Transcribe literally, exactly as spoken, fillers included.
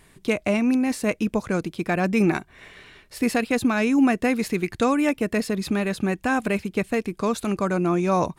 και έμεινε σε υποχρεωτική καραντίνα. Στις αρχές Μαΐου μετέβη στη Βικτόρια και τέσσερις μέρες μετά βρέθηκε θετικό στον κορονοϊό.